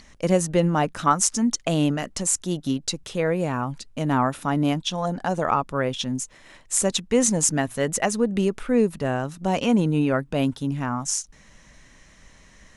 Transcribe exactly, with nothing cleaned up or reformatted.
It has been my constant aim at Tuskegee to carry out, in our financial and other operations, such business methods as would be approved of by any New York banking house.